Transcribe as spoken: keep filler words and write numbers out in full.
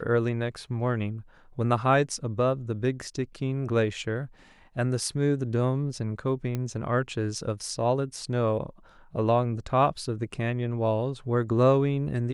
early next morning, when the heights above the Big Stickeen Glacier and the smooth domes and copings and arches of solid snow along the tops of the canyon walls were glowing in the